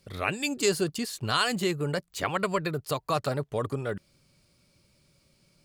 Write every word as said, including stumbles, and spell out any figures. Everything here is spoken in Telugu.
రన్నింగ్ చేసొచ్చి స్నానం చేయకుండా చెమట పట్టిన చొక్కాతోనే పడుకున్నాడు.